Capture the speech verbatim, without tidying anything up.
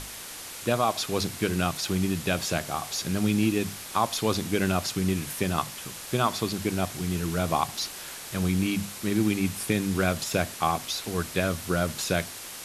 DevOps wasn't good enough, so we needed DevSecOps. And then we needed, Ops wasn't good enough, so we needed FinOps. FinOps wasn't good enough, we needed RevOps. And we need, maybe we need FinRevSecOps or DevRevSec